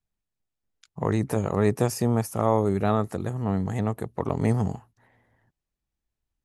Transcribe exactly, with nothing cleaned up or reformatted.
Ahorita, ahorita sí me estaba vibrando el teléfono, me imagino que por lo mismo.